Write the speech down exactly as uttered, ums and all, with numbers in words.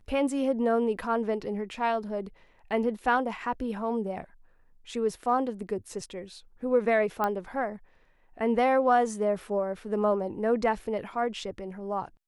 Pansy had known the convent in her childhood and had found a happy home there. She was fond of the good sisters, who were very fond of her, and there was, therefore, for the moment, no definite hardship in her lot.